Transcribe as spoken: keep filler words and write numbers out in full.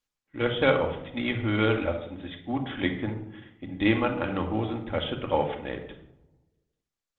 Löcher auf Kniehöhe lassen sich gut flicken, indem man eine Hosentasche draufnäht.